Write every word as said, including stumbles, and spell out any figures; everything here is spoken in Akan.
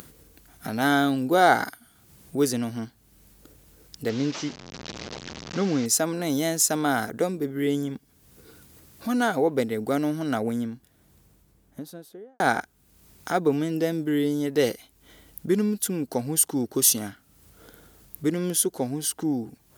anaa ngua a wodzi no ho. Dɛm ntsi no mu nsɛm no nnyɛ nsɛm a dɔm bebree nyim. Hɔn a wɔbɛn egua no ho na wonyim. Nsonsoyɛ a aba mu ndɛ mber yi nye dɛ binom tum kɔ ho skuul kosua. Binom nso kɔ ho skuul